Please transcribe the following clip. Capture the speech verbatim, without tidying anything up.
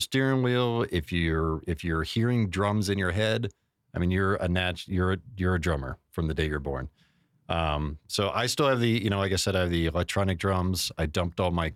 steering wheel, if you're if you're hearing drums in your head, I mean, you're a nat- you're a, you're a drummer from the day you're born. Um, so I still have the, you know, like I said, I have the electronic drums. I dumped all my